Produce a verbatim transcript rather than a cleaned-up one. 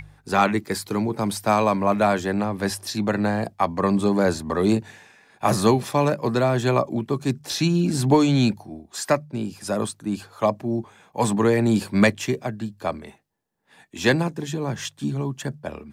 Zády ke stromu tam stála mladá žena ve stříbrné a bronzové zbroji a zoufale odrážela útoky tří zbojníků, statných zarostlých chlapů, ozbrojených meči a dýkami. Žena držela štíhlou čepel,